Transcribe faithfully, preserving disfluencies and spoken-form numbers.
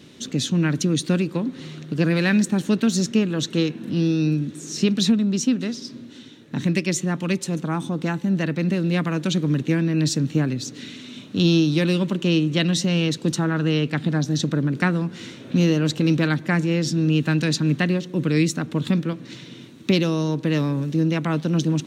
que es un archivo histórico, lo que revelan estas fotos es que los que mmm, siempre son invisibles, la gente que se da por hecho el trabajo que hacen, de repente de un día para otro se convirtieron en esenciales. Y yo lo digo porque ya no se escucha hablar de cajeras de supermercado, ni de los que limpian las calles, ni tanto de sanitarios o periodistas, por ejemplo, pero, pero de un día para otro nos dimos